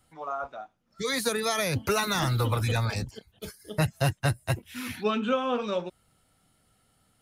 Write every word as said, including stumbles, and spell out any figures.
Volata. Io ho visto arrivare planando praticamente. Buongiorno.